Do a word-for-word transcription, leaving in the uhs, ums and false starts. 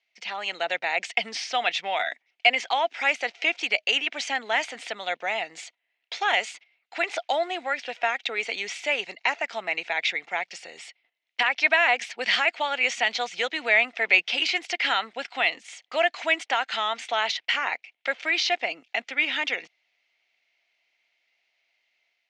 Italian leather bags, and so much more. And is all priced at fifty to eighty percent less than similar brands. Plus, Quince only works with factories that use safe and ethical manufacturing practices. Pack your bags with high-quality essentials you'll be wearing for vacations to come with Quince. Go to quince.com slash pack for free shipping and three hundred